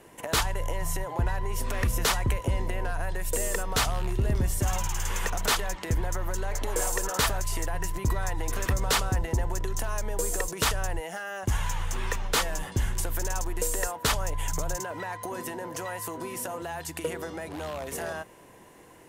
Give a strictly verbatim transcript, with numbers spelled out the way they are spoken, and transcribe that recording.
and light an incense when I need space. It's like an ending, I understand I'm my only limit, so I'm productive, never reluctant, not with no fuck shit. I just be grinding, clearing my mind, and then we'll do time and we gon' be shining, huh? Yeah, so for now we just stay on point, rolling up Macwoods and them joints with weed so loud you can hear it make noise, huh?